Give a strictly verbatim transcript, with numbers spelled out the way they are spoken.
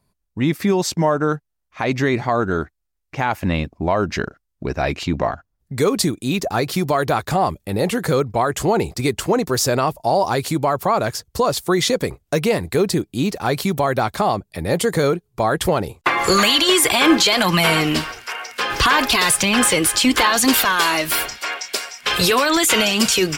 Refuel smarter, hydrate harder, caffeinate larger with I Q Bar. Go to eat I Q bar dot com and enter code B A R twenty to get twenty percent off all I Q Bar products plus free shipping. Again, go to eat I Q bar dot com and enter code B A R twenty. Ladies and gentlemen, podcasting since two thousand five. You're listening to